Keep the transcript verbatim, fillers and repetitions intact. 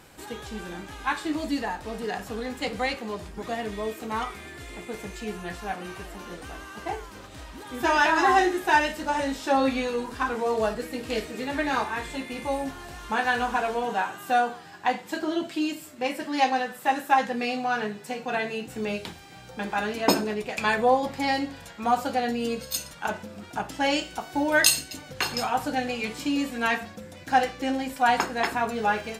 Stick cheese in them. Actually, we'll do that. We'll do that. So we're going to take a break and we'll, we'll go ahead and roast them out and put some cheese in there so that way you get some good stuff. Okay? So I went ahead and decided to go ahead and show you how to roll one just in case, because you never know. Actually, people might not know how to roll that. So I took a little piece. Basically, I'm going to set aside the main one and take what I need to make my empanadillas. I'm going to get my roll pin. I'm also going to need a, a plate, a fork. You're also going to need your cheese, and I've cut it thinly sliced because that's how we like it.